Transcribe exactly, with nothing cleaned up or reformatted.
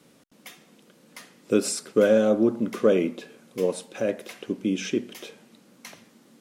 The square wooden crate was packed to be shipped.